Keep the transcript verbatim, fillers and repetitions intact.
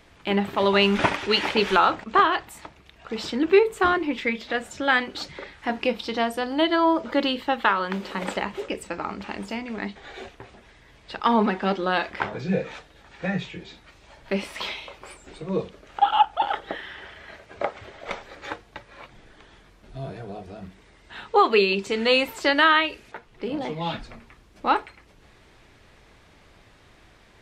in a following weekly vlog. But Christian Louboutin, who treated us to lunch, have gifted us a little goodie for Valentine's Day. I think it's for Valentine's Day anyway. Oh my god, look. What is it? Pastries? Biscuits. Let's have a look. Oh yeah, we'll have them. We'll be eating these tonight. Delish. What?